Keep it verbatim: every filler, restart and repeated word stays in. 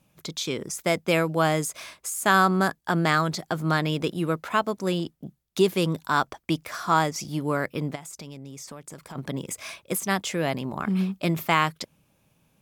to choose, that there was some amount of money that you were probably giving up because you were investing in these sorts of companies. It's not true anymore. Mm-hmm. In fact,